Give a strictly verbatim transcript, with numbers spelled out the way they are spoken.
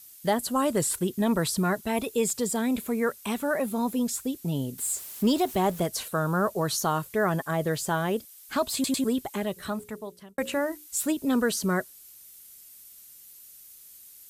That's why the Sleep Number Smart Bed is designed for your ever-evolving sleep needs. Need a bed that's firmer or softer on either side? Helps you sleep at a comfortable temperature? Sleep Number Smart